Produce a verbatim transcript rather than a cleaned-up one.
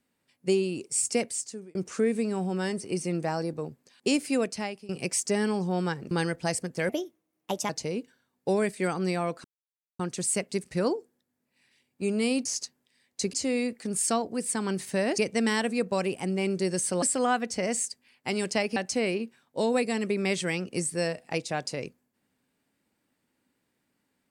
The steps to improving your hormones is invaluable. If you are taking external hormone, hormone replacement therapy, H R T, or if you're on the oral contraceptive pill, you need to, to consult with someone first, get them out of your body, and then do the saliva, saliva test, and you're taking H R T, all we're going to be measuring is the H R T.